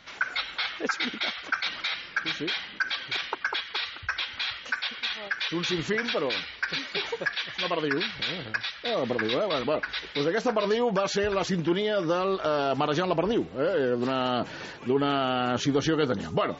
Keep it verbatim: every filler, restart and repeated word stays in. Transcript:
Sì, sì. Un sinfín, però... Una perdiu. Eh, una perdiu, eh? Bueno, bueno. Pues aquesta perdiu va ser la sintonia del eh, Marejant la perdiu, eh? D'una situació que teníem. Bueno,